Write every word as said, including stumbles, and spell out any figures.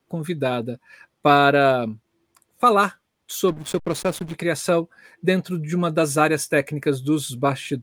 convidada para falar sobre o seu processo de criação dentro de uma das áreas técnicas dos bastidores.